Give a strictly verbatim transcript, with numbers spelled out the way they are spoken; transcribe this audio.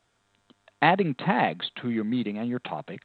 adding tags to your meeting and your topic